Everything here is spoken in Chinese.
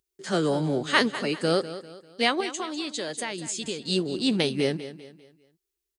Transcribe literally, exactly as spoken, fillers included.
特罗姆和奎格两位创业者在以 七点一五亿美元